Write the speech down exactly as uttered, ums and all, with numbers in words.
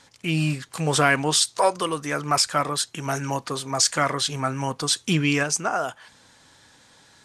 Y como sabemos, todos los días más carros y más motos, más carros y más motos y vías, nada.